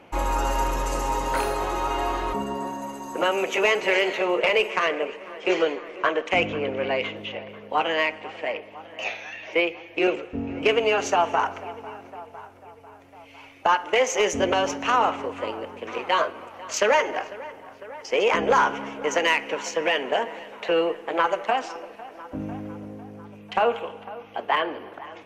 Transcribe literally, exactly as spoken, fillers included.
The moment you enter into any kind of human undertaking in relationship, what an act of faith. See, you've given yourself up. But this is the most powerful thing that can be done. Surrender. See, and love is an act of surrender to another person. Total abandonment.